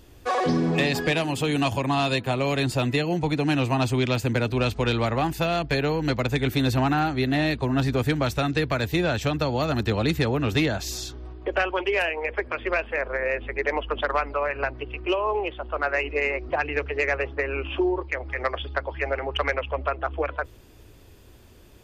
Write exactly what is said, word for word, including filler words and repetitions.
Esperamos hoy una jornada de calor en Santiago, un poquito menos van a subir las temperaturas por el Barbanza, pero me parece que el fin de semana viene con una situación bastante parecida. Xoan Taboada, Meteo Galicia, buenos días. ¿Qué tal? Buen día. En efecto, así va a ser. Eh, seguiremos conservando el anticiclón, esa zona de aire cálido que llega desde el sur, que aunque no nos está cogiendo ni mucho menos con tanta fuerza